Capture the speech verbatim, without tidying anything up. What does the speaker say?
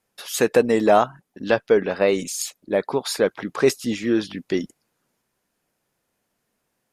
Cette année-là, l'Apple Race, la course la plus prestigieuse du pays.